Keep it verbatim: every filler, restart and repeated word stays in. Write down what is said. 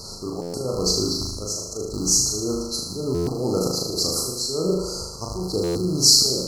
Ce que l'on fait, c'est pas certain que les citoyens sont bien au courant de la façon dont ça fonctionne. Rappelons qu'il y a une mission